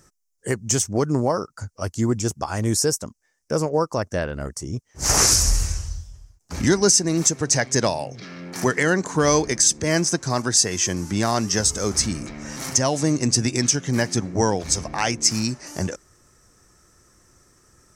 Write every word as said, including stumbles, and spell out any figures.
it just wouldn't work. Like you would just buy a new system. It doesn't work like that in O T. You're listening to Protect It All, where Aaron Crow expands the conversation beyond just O T, delving into the interconnected worlds of I T and